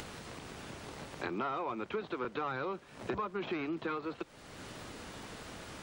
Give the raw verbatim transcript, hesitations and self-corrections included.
And now, on the twist of a dial, the bot machine tells us the